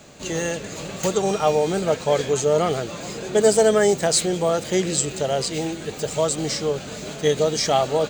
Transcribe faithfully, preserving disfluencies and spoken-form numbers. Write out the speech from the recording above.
که خود اون عوامل و کارگزاران هم. به نظر من این تصمیم باید خیلی زودتر از این اتخاذ میشد. تعداد شعبات